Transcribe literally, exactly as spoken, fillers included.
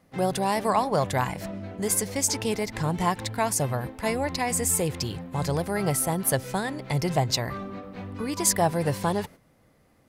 Wheel drive or all-wheel drive, this sophisticated compact crossover prioritizes safety while delivering a sense of fun and adventure. Rediscover the fun of